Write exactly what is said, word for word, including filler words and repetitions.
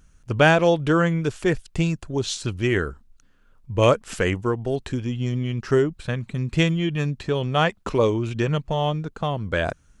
The battle during the fifteenth was severe, but favorable to the Union troops, and continued until night closed in upon the combat.